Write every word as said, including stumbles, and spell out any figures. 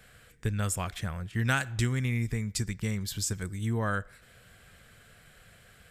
the Nuzlocke challenge. You're not doing anything to the game specifically. You are